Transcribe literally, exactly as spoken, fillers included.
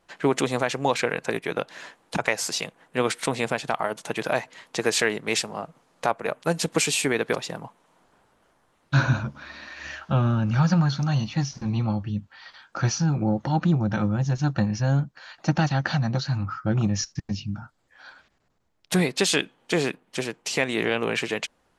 如果重刑犯是陌生人，他就觉得他该死刑；如果重刑犯是他儿子，他觉得哎，这个事儿也没什么大不了。那这不是虚伪的表现吗？呃，你要这么说，那也确实没毛病。可是我包庇我的儿子，这本身在大家看来都是很合理的事情啊。对，这是这是这是天理人伦是人